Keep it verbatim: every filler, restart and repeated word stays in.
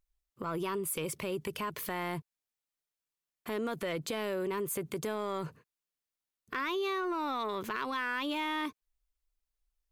while Yancis paid the cab fare. Her mother, Joan, answered the door. "Hiya, love, how are ya?"